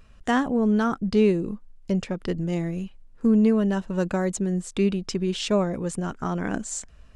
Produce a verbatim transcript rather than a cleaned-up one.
"That will not do," interrupted Mary, who knew enough of a guardsman's duty to be sure it was not onerous.